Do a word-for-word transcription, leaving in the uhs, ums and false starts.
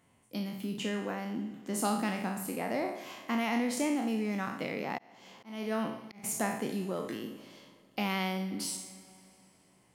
in the future when this all kind of comes together. And I understand that maybe you're not there yet. And I don't expect that you will be. And